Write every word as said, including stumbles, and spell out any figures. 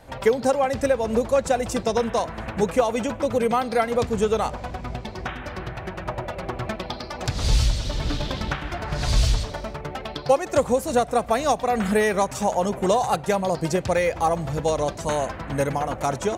केउठारु आनिथिले बंधुक चलिछि तदंत मुख्य अभियुक्त को रिमांड रे आनिबाकु योजना। पवित्र घोष यात्रा अपराह्न रथ अनुकूल आज्ञामाल विजय पर आरंभ हेब रथ निर्माण कार्य।